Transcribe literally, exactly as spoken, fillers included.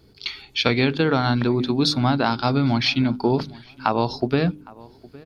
شاگرد راننده اتوبوس اومد عقب ماشین و گفت هوا خوبه؟